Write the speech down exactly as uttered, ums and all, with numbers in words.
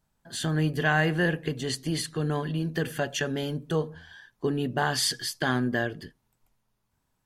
Sono i driver che gestiscono l'interfacciamento con i bus standard.